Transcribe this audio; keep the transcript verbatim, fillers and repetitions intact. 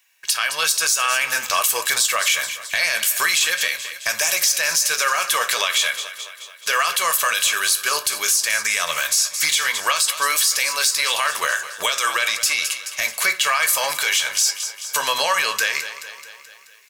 Timeless design and thoughtful construction, and free shipping, and that extends to their outdoor collection. Their outdoor furniture is built to withstand the elements, featuring rust-proof stainless steel hardware, weather-ready teak, and quick-dry foam cushions. For Memorial Day,